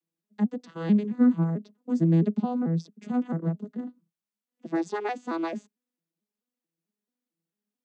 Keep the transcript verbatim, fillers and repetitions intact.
At the time, in her heart, was Amanda Palmer's Trout Heart replica. The first time I saw my